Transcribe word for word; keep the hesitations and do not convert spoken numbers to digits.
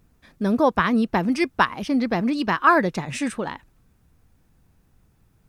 能够把你百分之百甚至百分之一百二的展示出来。